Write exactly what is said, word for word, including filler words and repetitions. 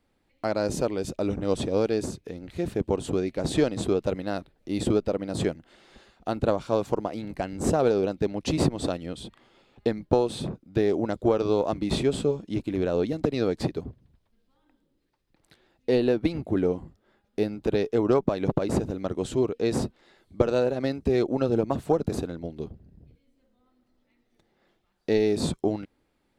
Agradecerles a los negociadores en jefe por su dedicación y su, determinar, y su determinación. Han trabajado de forma incansable durante muchísimos años en pos de un acuerdo ambicioso y equilibrado, y han tenido éxito. El vínculo entre Europa y los países del Mercosur es verdaderamente uno de los más fuertes en el mundo. Es un